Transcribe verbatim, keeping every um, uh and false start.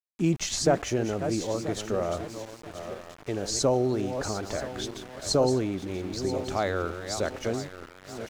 each section of the orchestra uh, in a soli context. Soli means the entire section.